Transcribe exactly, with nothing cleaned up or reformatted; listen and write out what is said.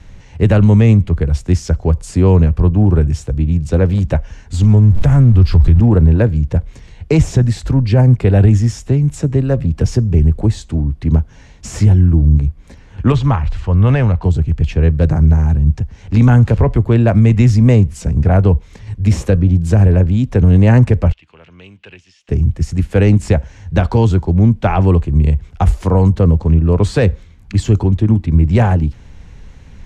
E dal momento che la stessa coazione a produrre destabilizza la vita, smontando ciò che dura nella vita, essa distrugge anche la resistenza della vita, sebbene quest'ultima si allunghi. Lo smartphone non è una cosa che piacerebbe ad Hannah Arendt, gli manca proprio quella medesimezza in grado di stabilizzare la vita, non è neanche particolarmente resistente, si differenzia da cose come un tavolo che mi affrontano con il loro sé, i suoi contenuti mediali